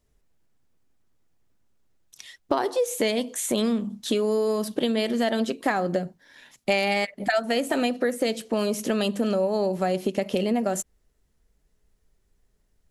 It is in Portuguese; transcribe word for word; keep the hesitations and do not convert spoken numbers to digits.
Pode ser que sim, que os primeiros eram de cauda. É, talvez também por ser tipo um instrumento novo, aí fica aquele negócio.